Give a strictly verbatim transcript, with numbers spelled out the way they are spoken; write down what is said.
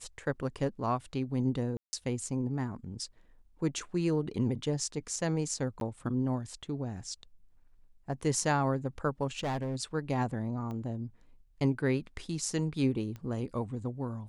triplicate lofty windows facing the mountains, which wheeled in majestic semicircle from north to west. At this hour the purple shadows were gathering on them, and great peace and beauty lay over the world.